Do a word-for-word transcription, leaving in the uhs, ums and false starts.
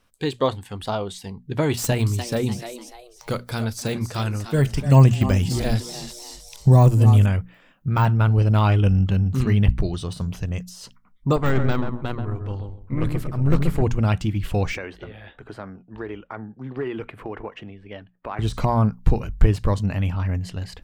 Pierce Brosnan films, I always think they're very samey, same, same, same. Got kind of same kind of very technology based. Yes. Rather than you know, Madman with an island and three mm. nipples or something. It's not very mem- memorable. I'm looking, for, I'm looking forward to when I T V four shows them yeah. because I'm really, I'm really looking forward to watching these again. But I just can't put Pierce Brosnan any higher in this list.